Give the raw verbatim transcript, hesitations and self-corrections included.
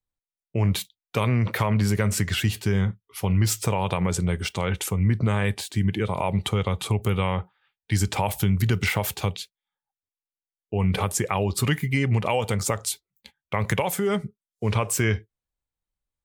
Und dann kam diese ganze Geschichte von Mystra, damals in der Gestalt von Midnight, die mit ihrer Abenteurertruppe da diese Tafeln wieder beschafft hat und hat sie Ao zurückgegeben. Und Ao hat dann gesagt, danke dafür, und hat sie